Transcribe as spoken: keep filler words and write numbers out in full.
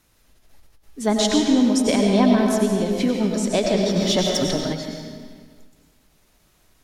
Sein Studium musste er mehrmals wegen der Führung des elterlichen Geschäfts unterbrechen.